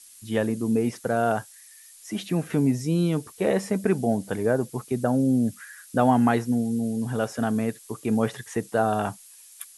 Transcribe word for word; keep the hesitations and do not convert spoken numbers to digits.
dia ali do mês pra assistir um filmezinho, porque é sempre bom, tá ligado? Porque dá um, dá um a mais no, no no relacionamento, porque mostra que você tá